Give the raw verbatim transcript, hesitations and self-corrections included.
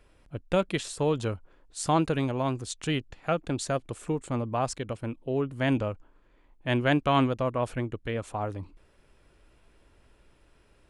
A Turkish soldier sauntering along the street helped himself to fruit from the basket of an old vendor and went on without offering to pay a farthing.